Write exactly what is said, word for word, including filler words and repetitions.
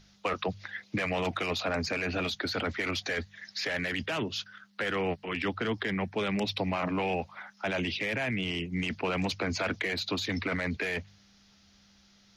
puerto, de modo que los aranceles a los que se refiere usted sean evitados. Pero yo creo que no podemos tomarlo a la ligera ni, ni podemos pensar que esto simplemente